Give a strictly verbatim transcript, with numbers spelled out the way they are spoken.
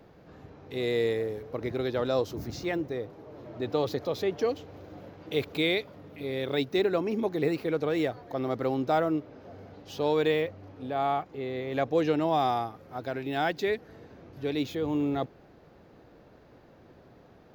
eh, porque creo que ya he hablado suficiente de todos estos hechos, es que eh, reitero lo mismo que les dije el otro día, cuando me preguntaron sobre la, eh, el apoyo no a, a Carolina H. Yo le hice una